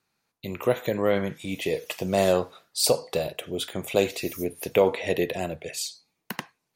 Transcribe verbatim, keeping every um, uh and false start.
In Greek and Roman Egypt, the male Sopdet was conflated with the dog-headed Anubis.